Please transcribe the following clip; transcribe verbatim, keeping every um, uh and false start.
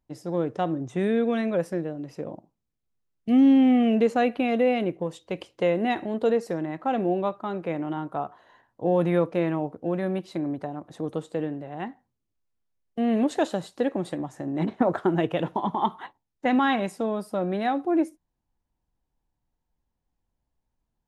すごい、多分じゅうごねんぐらい住んでたんですよ。うーん。で、最近 エルエー に越してきてね、本当ですよね。彼も音楽関係のなんか、オーディオ系の、オーディオミキシングみたいな仕事してるんで、うん、もしかしたら知ってるかもしれませんね。わかんないけど。で、前、そうそう、ミネアポリス